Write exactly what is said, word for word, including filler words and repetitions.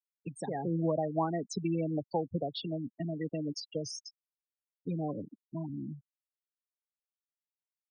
exactly yeah. what I want it to be in the full production and, and everything. It's just, you know, um,